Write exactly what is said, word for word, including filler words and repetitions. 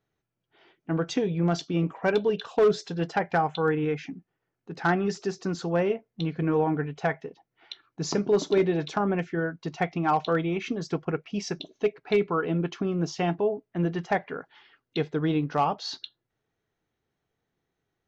Number two, you must be incredibly close to detect alpha radiation. The tiniest distance away, and you can no longer detect it. The simplest way to determine if you're detecting alpha radiation is to put a piece of thick paper in between the sample and the detector. If the reading drops,